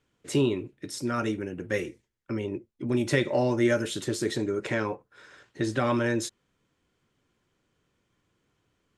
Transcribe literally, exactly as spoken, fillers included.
It's not even a debate. I mean, when you take all the other statistics into account, his dominance,